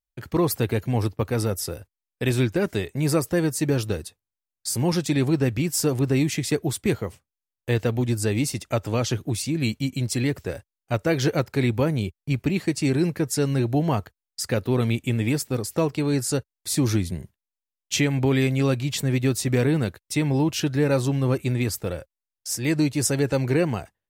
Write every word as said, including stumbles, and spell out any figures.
Так просто, как может показаться. Результаты не заставят себя ждать. Сможете ли вы добиться выдающихся успехов? Это будет зависеть от ваших усилий и интеллекта, а также от колебаний и прихотей рынка ценных бумаг, с которыми инвестор сталкивается всю жизнь. Чем более нелогично ведет себя рынок, тем лучше для разумного инвестора. Следуйте советам Грэма